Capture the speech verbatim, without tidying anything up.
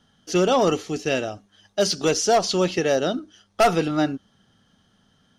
Tura ur reffut ara, aseggas-a s wakraren qabel ma nedder.